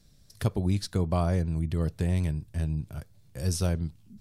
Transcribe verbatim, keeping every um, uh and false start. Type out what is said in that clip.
a couple weeks go by and we do our thing. And, and as I'm